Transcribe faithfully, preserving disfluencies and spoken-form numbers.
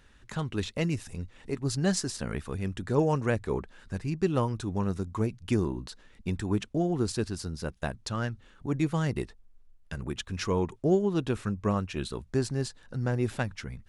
accomplish anything, it was necessary for him to go on record that he belonged to one of the great guilds into which all the citizens at that time were divided, and which controlled all the different branches of business and manufacturing